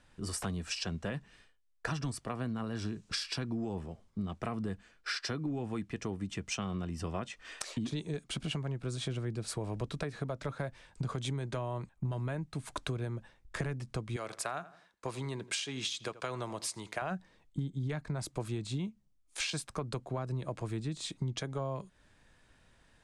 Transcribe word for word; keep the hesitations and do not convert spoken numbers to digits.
zostanie wszczęte. Każdą sprawę należy szczegółowo, naprawdę szczegółowo i pieczołowicie przeanalizować. I... Czyli, przepraszam panie prezesie, że wejdę w słowo, bo tutaj chyba trochę dochodzimy do momentu, w którym kredytobiorca powinien przyjść do pełnomocnika i jak na spowiedzi wszystko dokładnie opowiedzieć, niczego